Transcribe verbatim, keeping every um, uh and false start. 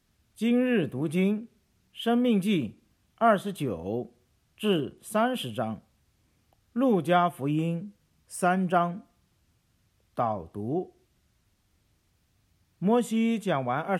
今日读经，申命记二十九至三十章，路加福音三章。导读。摩西讲完二